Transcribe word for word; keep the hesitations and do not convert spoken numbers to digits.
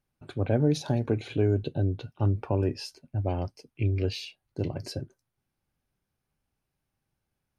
But whatever is hybrid, fluid, and unpoliced about English delights him.